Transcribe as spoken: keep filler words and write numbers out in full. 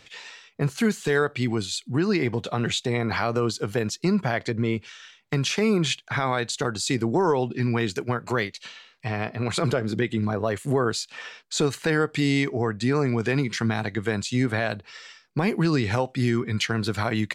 And through therapy was really able to understand how those events impacted me and changed how I'd started to see the world in ways that weren't great and were sometimes making my life worse. So therapy or dealing with any traumatic events you've had might really help you in terms of how you